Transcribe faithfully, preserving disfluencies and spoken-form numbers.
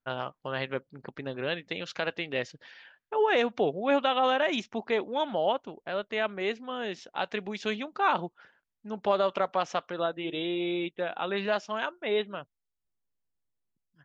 na- quando a gente vai em Campina Grande, tem os caras tem dessa. É o erro, pô. O erro da galera é isso, porque uma moto, ela tem as mesmas atribuições de um carro. Não pode ultrapassar pela direita, a legislação é a mesma.